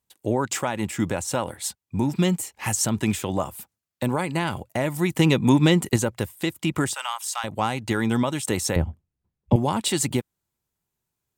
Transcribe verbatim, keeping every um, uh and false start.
or tried and true bestsellers, Movement has something she'll love. And right now, everything at Movement is up to fifty percent off site-wide during their Mother's Day sale. A watch is a gift.